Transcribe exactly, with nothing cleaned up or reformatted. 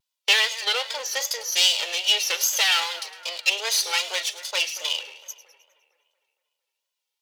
There is little consistency in the use of sound in English language place names.